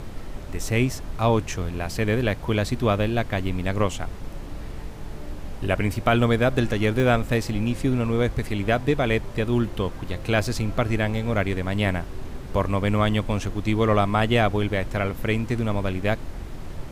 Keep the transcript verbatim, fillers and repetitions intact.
de seis a ocho en la sede de la escuela situada en la calle Milagrosa. La principal novedad del taller de danza es el inicio de una nueva especialidad de ballet de adultos, cuyas clases se impartirán en horario de mañana. Por noveno año consecutivo, Lola Maya vuelve a estar al frente de una modalidad